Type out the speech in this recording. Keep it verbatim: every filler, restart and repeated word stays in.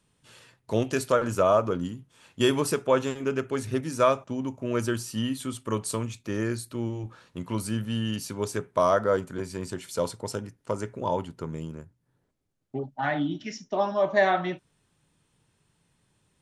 contextualizado ali. E aí você pode ainda depois revisar tudo com exercícios, produção de texto, inclusive se você paga a inteligência artificial, você consegue fazer com áudio também, né? Aí que se torna uma ferramenta